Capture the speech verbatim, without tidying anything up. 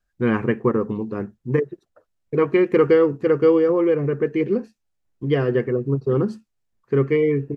no las recuerdo como tal. De hecho, creo que, creo que, creo que voy a volver a repetirlas, ya, ya que las mencionas. Creo que